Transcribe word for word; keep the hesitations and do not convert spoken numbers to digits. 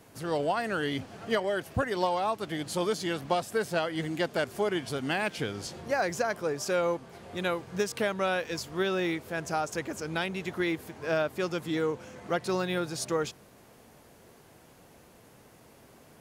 Through a winery, you know, where it's pretty low altitude, so this, you just bust this out, you can get that footage that matches. Yeah, exactly. So, you know, this camera is really fantastic. It's a ninety degree uh, field of view, rectilinear distortion.